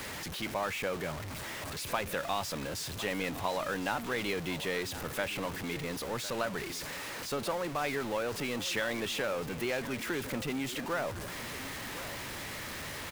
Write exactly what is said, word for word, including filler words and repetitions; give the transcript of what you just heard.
to keep our show going. Despite their awesomeness, Jamie and Paula are not radio D Js, professional comedians, or celebrities. So it's only by your loyalty and sharing the show that The Ugly Truth continues to grow.